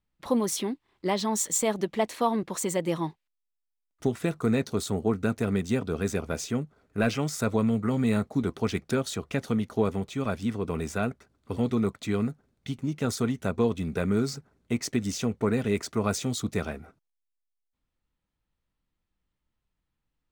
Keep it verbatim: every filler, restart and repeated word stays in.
Promotion, l'agence sert de plateforme pour ses adhérents. Pour faire connaître son rôle d'intermédiaire de réservation, l'agence Savoie Mont-Blanc met un coup de projecteur sur quatre micro-aventures à vivre dans les Alpes, rando nocturne, pique-nique insolite à bord d'une dameuse, expédition polaire et exploration souterraine.